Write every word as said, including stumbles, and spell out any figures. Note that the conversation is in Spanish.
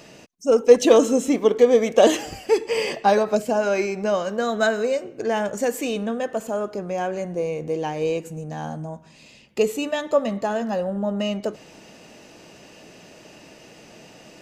Sospechoso, sí, ¿por qué me evitan? Algo ha pasado y no, no, más bien, la, o sea, sí, no me ha pasado que me hablen de, de la ex ni nada, no. Que sí me han comentado en algún momento